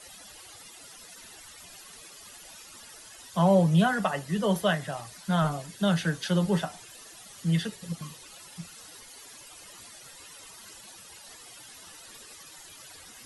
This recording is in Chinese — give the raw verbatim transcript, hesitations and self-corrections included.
哦，你要是把鱼都算上，那那是吃的不少。你是